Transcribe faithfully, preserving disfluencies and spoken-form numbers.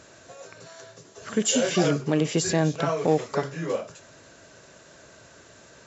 включи фильм малефисента окко